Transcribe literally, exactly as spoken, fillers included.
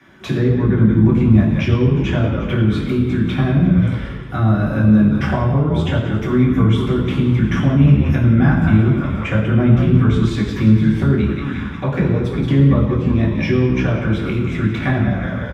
Today we're going to be looking at Job chapters eight through ten, uh, and then Proverbs chapter three, verse thirteen through twenty, and Matthew chapter nineteen, verses sixteen through thirty. Okay, let's begin by looking at Job chapters eight through ten.